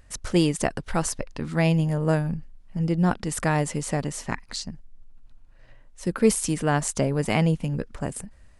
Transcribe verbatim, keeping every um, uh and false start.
was pleased at the prospect of reigning alone, and did not disguise her satisfaction. So Christie's last day was anything but pleasant.